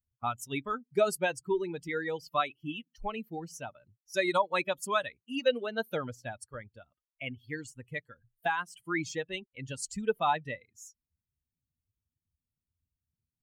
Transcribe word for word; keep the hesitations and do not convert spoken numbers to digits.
Hot sleeper? GhostBed's cooling materials fight heat twenty-four seven, so you don't wake up sweaty, even when the thermostat's cranked up. And here's the kicker. Fast, free shipping in just two to five days.